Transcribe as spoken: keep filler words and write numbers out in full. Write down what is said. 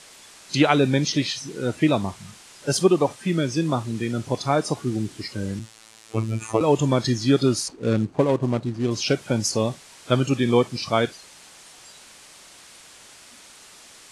die alle menschlich äh, Fehler machen. Es würde doch viel mehr Sinn machen, denen ein Portal zur Verfügung zu stellen und ein vollautomatisiertes, äh, ein vollautomatisiertes Chatfenster, damit du den Leuten schreibst,